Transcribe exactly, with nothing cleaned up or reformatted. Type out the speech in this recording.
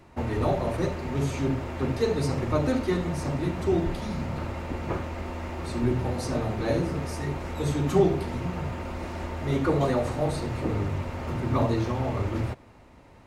Et donc, en fait, Monsieur Tolkien ne s'appelait pas Tolkien, il s'appelait Tolkien. Si vous voulez prononcer à l'anglaise, c'est Monsieur Tolkien. Mais comme on est en France et que la plupart des gens... Euh,